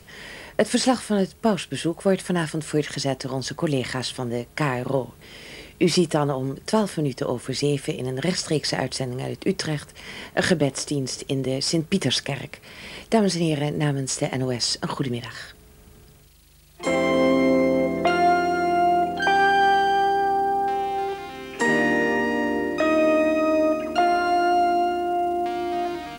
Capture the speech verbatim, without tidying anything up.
Het verslag van het pausbezoek wordt vanavond voortgezet door onze collega's van de K R O. U ziet dan om twaalf minuten over zeven in een rechtstreekse uitzending uit Utrecht een gebedsdienst in de Sint-Pieterskerk. Dames en heren, namens de N O S een goedemiddag.